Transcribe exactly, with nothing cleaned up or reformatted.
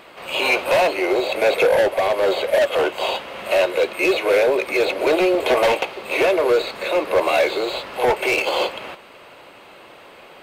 He values Mister Obama's efforts and that Israel is willing to make generous compromises for peace.